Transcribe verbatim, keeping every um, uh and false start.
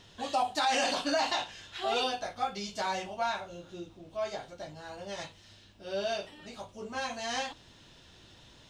กูตกใจเลยตอนแรกเออแต่ก็ดีใจเพราะว่าเออคือกูก็อยากจะแต่งงานแล้วไงเออนี่ขอบคุณมากนะ